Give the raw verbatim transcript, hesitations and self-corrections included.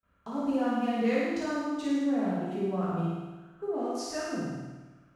I'll be on hand every time you turn around if you want me. Who all's coming?"